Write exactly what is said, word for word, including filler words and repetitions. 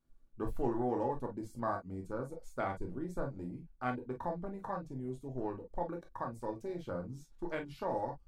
The full rollout of the smart meters started recently, and the company continues to hold public consultations to ensure